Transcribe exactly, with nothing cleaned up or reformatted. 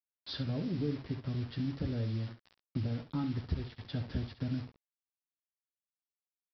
ስራው ዌልፔፐሮችን የተለያየ በአንድ ተች ብቻ ተች በነ